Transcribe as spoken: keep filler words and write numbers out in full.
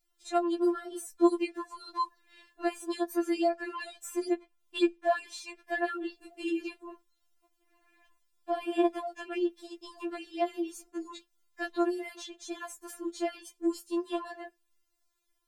в чем не была исполнена воду, возьмется за якорную цепь и тащит корабли к берегу. Поэтому моряки и не боялись бурь, которые раньше часто случались в устье Немана.